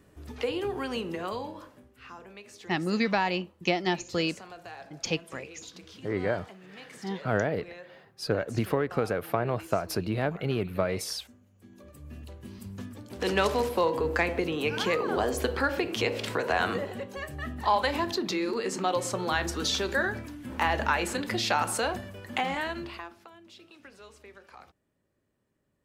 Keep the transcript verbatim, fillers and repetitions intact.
They don't really know how to mix drinks. Now move your body, get enough sleep, and take breaks. There you go. Yeah. All right. So before we close out, final thoughts. So do you have any advice? The Novo Fogo Caipirinha kit was the perfect gift for them. All they have to do is muddle some limes with sugar, add ice and cachaça, and have fun shaking Brazil's favorite cocktail.